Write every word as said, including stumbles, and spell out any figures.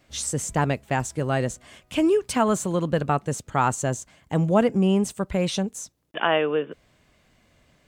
systemic vasculitis. Can you tell us a little bit about this process and what it means for patients? I was